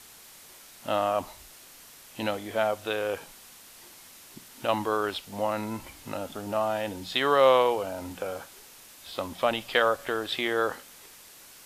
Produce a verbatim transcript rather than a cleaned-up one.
Uh, you know, you have the numbers one uh, through nine and zero, and uh, some funny characters here.